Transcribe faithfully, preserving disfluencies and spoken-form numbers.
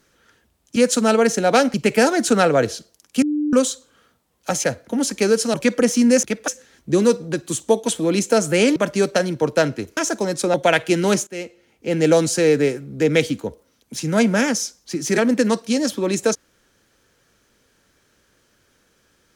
Y Edson Álvarez en la banca. Y te quedaba Edson Álvarez. ¿Qué los hacia? ¿Cómo se quedó Edson Álvarez? ¿Qué prescindes? ¿Qué pasa de uno de tus pocos futbolistas de él? Un partido tan importante. ¿Qué pasa con Edson Álvarez para que no esté en el once de, de México? Si no hay más. Si, si realmente no tienes futbolistas